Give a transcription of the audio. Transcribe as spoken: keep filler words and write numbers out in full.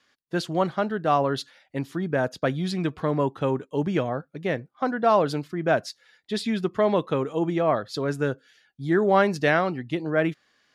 this one hundred dollars in free bets by using the promo code O B R. Again, one hundred dollars in free bets. Just use the promo code O B R. So as the year winds down, you're getting ready